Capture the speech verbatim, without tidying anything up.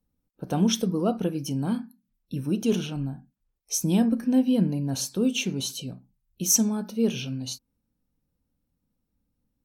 потому что была проведена и выдержана с необыкновенной настойчивостью и самоотверженностью.